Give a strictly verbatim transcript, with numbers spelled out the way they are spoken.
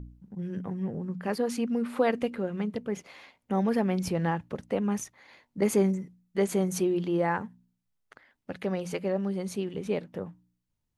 Un, un- un caso así muy fuerte que obviamente pues no vamos a mencionar por temas de, sen- de sensibilidad, porque me dice que eres muy sensible, ¿cierto?